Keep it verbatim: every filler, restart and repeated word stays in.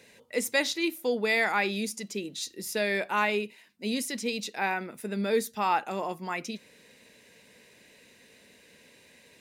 especially for where I used to teach. So I, I used to teach um, for the most part of, of my teaching